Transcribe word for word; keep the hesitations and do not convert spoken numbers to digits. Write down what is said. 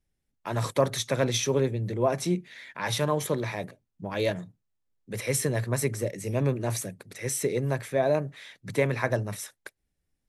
انا اخترت اشتغل الشغل من دلوقتي عشان اوصل لحاجة معينة. بتحس انك ماسك ز- زمام من نفسك، بتحس انك فعلا بتعمل حاجة لنفسك.